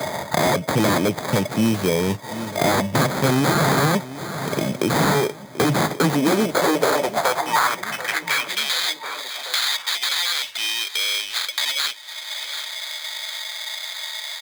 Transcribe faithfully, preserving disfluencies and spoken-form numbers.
uh, cannot make confusion. Uh, but for now, it's, it's, it's really comes down to personality.